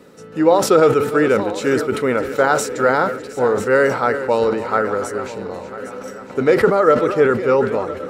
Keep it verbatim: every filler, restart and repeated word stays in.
You also have the freedom to choose between a fast draft or a very high quality, high resolution model. The MakerBot Replicator build volume